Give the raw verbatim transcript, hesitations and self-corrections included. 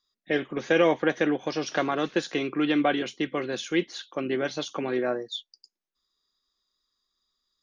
El crucero ofrece lujosos camarotes que incluyen varios tipos de suites con diversas comodidades.